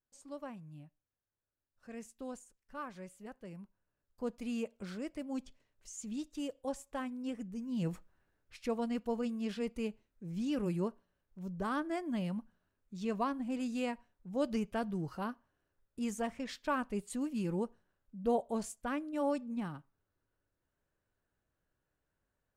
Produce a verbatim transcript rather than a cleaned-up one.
благословенні. Христос каже святим, котрі житимуть в світі останніх днів, що вони повинні жити вірою в дане ним Євангеліє води та духа і захищати цю віру до останнього дня.